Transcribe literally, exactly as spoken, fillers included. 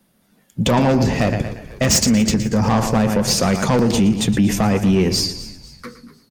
Donald Hebb estimated the half-life of psychology to be five years.